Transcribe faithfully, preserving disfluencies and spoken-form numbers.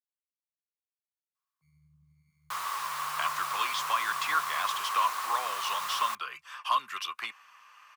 After police fired tear gas to stop brawls on Sunday, hundreds of people